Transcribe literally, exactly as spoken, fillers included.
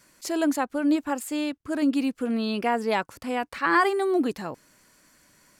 सोलोंसाफोरनि फारसे फोरोंगिरिफोरनि गाज्रि आखुथाया थारैनो मुगैथाव!